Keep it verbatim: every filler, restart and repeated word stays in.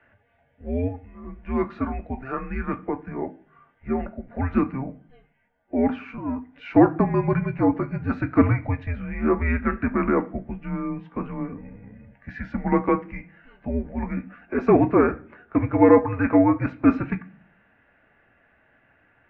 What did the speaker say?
वो जो अक्सर उनको ध्यान नहीं रख पाते हो या उनको भूल जाते हो। और शॉर्ट टर्म मेमोरी में क्या होता है कि जैसे कल ही कोई चीज़ हुई, अभी एक घंटे पहले आपको कुछ जो है उसका जो है किसी से मुलाकात की तो वो भूल गए। ऐसा होता है, कभी कभार आपने देखा होगा कि स्पेसिफिक